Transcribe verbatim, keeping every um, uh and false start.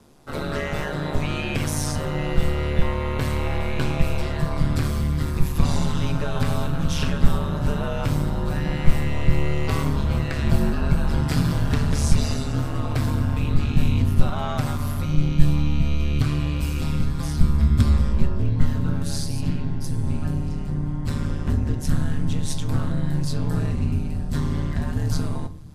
Time just runs away, and it's all